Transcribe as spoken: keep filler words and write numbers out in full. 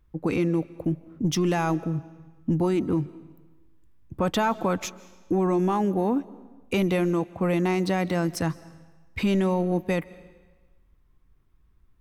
ko e nokku julaagu boyɗum. Port Harcourt wuro mango e nder nokkure Niger Delta, pinoowo pet